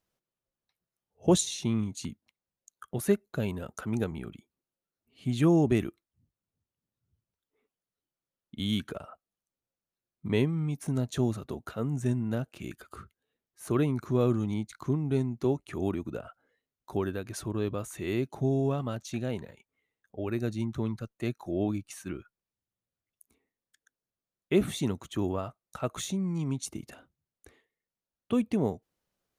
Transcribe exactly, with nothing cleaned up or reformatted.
星新一、おせっかいな神々より、非常ベル。いいか。綿密な調査と完全な計画。それに加わるに訓練と協力だ。これだけ揃えば成功は間違いない。俺が陣頭に立って攻撃する。F 氏の口調は確信に満ちていた。と言っても、